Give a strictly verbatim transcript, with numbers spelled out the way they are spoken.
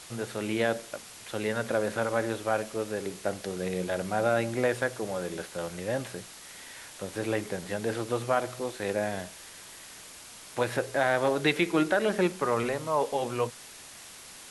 donde solía, solían atravesar varios barcos del, tanto de la armada inglesa como de la estadounidense. Entonces la intención de esos dos barcos era pues uh, dificultarles el problema o, o bloquear